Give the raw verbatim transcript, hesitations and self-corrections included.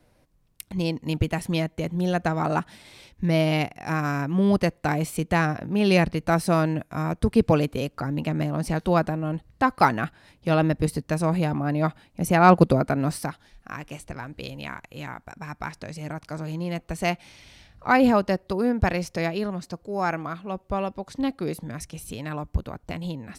niin, niin pitäisi miettiä, että millä tavalla me ää, muutettaisiin sitä miljarditason ää, tukipolitiikkaa, mikä meillä on siellä tuotannon takana, jolla me pystyttäisiin ohjaamaan jo, jo siellä alkutuotannossa ää, kestävämpiin ja, ja vähäpäästöisiin ratkaisuihin niin, että se aiheutettu ympäristö- ja ilmastokuorma loppujen lopuksi näkyisi myöskin siinä lopputuotteen hinnassa.